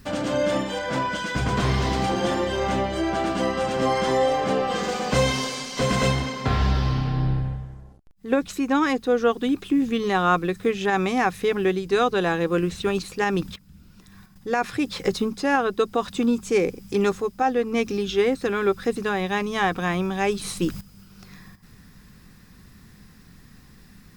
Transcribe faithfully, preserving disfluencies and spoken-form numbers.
L'Occident est aujourd'hui plus vulnérable que jamais, affirme le leader de la révolution islamique. L'Afrique est une terre d'opportunités. Il ne faut pas le négliger, selon le président iranien Ebrahim Raïssi.